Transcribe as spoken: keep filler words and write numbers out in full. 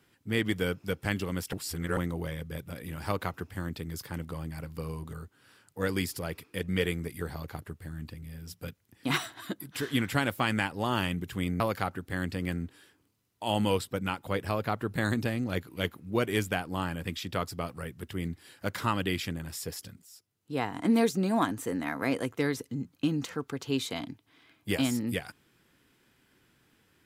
maybe the, the pendulum is going away a bit. You know, helicopter parenting is kind of going out of vogue, or or at least like admitting that your helicopter parenting is. But yeah, you know, trying to find that line between helicopter parenting and almost but not quite helicopter parenting, like like what is that line? I think she talks about, right, between accommodation and assistance. Yeah, and there's nuance in there, right? Like there's interpretation. Yes, in, yeah.